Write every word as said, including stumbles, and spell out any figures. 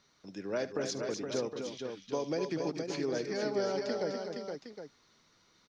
I'm the right person for the job. But many people feel like, yeah, well, I think I, I think I, think I.